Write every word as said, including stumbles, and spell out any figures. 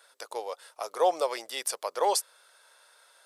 такого огромного индейца-подростка.